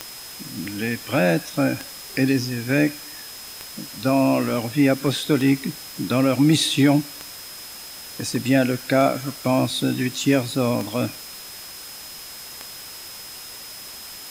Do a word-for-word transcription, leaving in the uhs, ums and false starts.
les prêtres et les évêques dans leur vie apostolique, dans leur mission. Et c'est bien le cas, je pense, du tiers ordre.